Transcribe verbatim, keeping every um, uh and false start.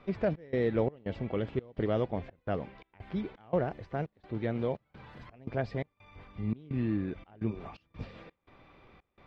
de Logroño es un colegio privado concertado. Aquí ahora están estudiando, están en clase mil alumnos.